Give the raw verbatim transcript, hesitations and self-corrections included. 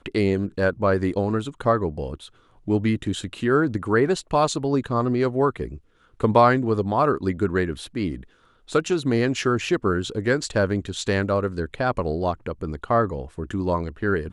aimed at by the owners of cargo boats will be to secure the greatest possible economy of working, combined with a moderately good rate of speed, such as may ensure shippers against having to stand out of their capital locked up in the cargo for too long a period.